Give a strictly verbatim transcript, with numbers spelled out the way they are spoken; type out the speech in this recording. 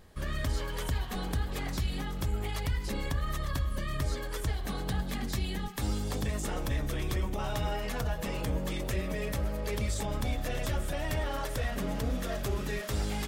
Pensamento em meu pai, nada tenho que temer. Ele só me pede a fé, a fé no mundo é poder.